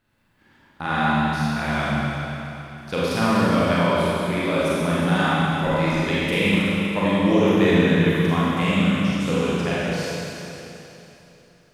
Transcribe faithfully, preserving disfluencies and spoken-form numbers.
And um, so I was telling her about how I just realised that my mum, who probably is a big gamer, probably would have been in a different time gaming, and she so would have Tetris.